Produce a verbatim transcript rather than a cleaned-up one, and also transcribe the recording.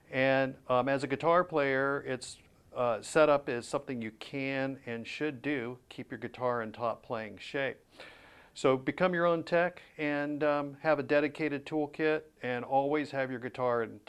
And um, as a guitar player, it's uh, setup is something you can and should do. Keep your guitar in top playing shape. So become your own tech and um, have a dedicated toolkit, and always have your guitar in